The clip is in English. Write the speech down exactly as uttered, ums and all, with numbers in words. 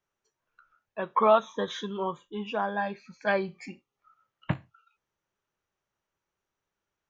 a cross-section of Israelite society.